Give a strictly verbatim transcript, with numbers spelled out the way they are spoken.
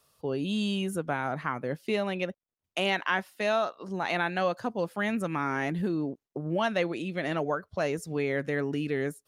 employees about how they're feeling. And, and I felt like, and I know a couple of friends of mine who, one, they were even in a workplace where their leaders